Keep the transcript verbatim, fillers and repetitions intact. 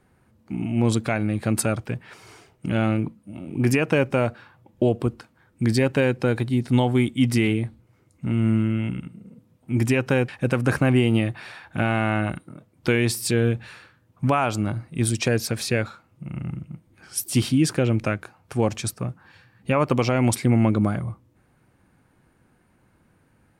музыкальные концерты. Где-то это опыт, где-то это какие-то новые идеи, где-то это вдохновение. То есть важно изучать со всех стихий, скажем так, творчество. Я вот обожаю Муслима Магомаева.